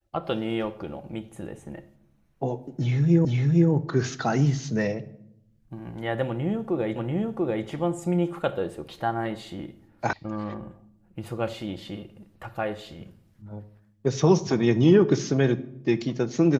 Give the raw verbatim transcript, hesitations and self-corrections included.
あとニューヨークのみっつですね。お、ニューヨーク、ニューヨークっすか？いいっすね。うん、いやでもニューヨークが、もうニューヨークが一番住みにくかったですよ。汚いし、あ、うん、忙しいし、高いし。いや、そうっすよね。いや、ニューヨーク住めるって聞いた、住んで